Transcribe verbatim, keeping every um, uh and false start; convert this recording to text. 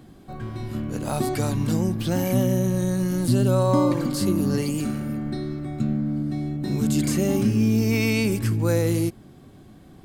But I've got no plans at all to leave. Would you take away